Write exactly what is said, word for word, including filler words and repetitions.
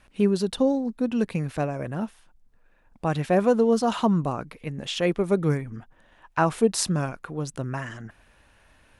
He was a tall, good-looking fellow enough, but if ever there was a humbug in the shape of a groom, Alfred Smirk was the man.